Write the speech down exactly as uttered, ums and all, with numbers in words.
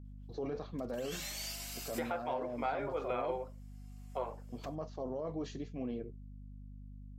بطولة احمد عز، وكان في حد معروف معاه ولا هو اه محمد فراج وشريف منير.